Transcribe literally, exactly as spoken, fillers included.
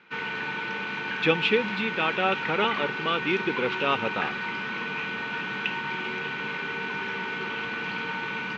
જમશેદજી ટાટા ખરા અર્થમાં દીર્ઘદ્રષ્ટા હતા.